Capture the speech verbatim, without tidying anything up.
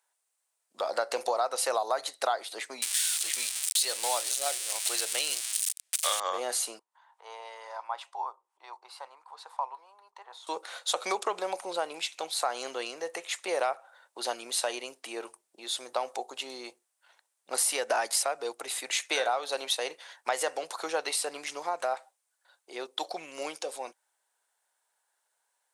da, da temporada, sei lá, lá de trás, dois mil e dezenove, sabe? É uma coisa bem, uhum. bem assim. É, mas, pô, eu, esse anime que você falou me, me interessou. Só que o meu problema com os animes que estão saindo ainda é ter que esperar os animes saírem inteiro. Isso me dá um pouco de ansiedade, sabe? Eu prefiro esperar é. os animes saírem, mas é bom porque eu já deixo esses animes no radar. Eu tô com muita vontade.